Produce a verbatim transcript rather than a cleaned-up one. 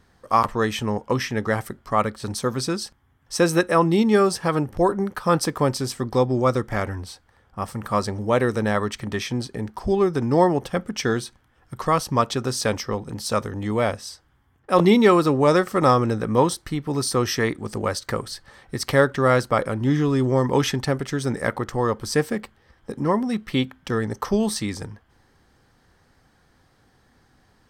Operational Oceanographic Products and Services, says that El Niños have important consequences for global weather patterns, often causing wetter than average conditions and cooler than normal temperatures across much of the central and southern U S. El Niño is a weather phenomenon that most people associate with the West Coast. It's characterized by unusually warm ocean temperatures in the equatorial Pacific that normally peak during the cool season.